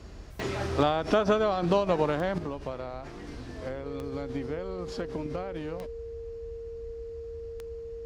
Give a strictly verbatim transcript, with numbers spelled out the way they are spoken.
La tasa de abandono, por ejemplo, para el nivel secundario